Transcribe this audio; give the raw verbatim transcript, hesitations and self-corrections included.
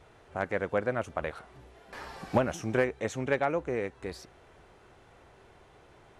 para que recuerden a su pareja. Bueno, es un, re, es un regalo que, que,